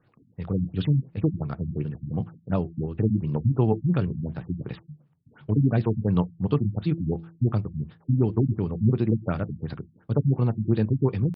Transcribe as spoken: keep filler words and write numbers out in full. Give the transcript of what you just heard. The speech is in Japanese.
えー、これ、吉見京子さんが演じているんですけども、なお、テレビ人の奮闘を今回のデザインした制作です。オリジ大捜査線の元杉達之を総監督に、企業同時表の名物ディレクターらと制作。私もこの夏、偶然東京 エム